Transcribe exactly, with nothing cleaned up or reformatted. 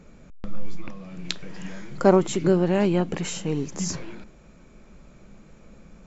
короче говоря я пришелец